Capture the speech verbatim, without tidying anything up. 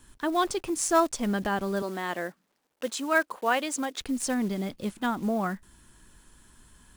I want to consult him about a little matter, but you are quite as much concerned in it, if not more.